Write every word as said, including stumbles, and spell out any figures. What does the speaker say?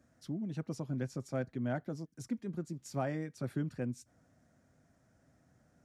zu und ich habe das auch in letzter Zeit gemerkt. Also es gibt im Prinzip zwei, zwei Filmtrends,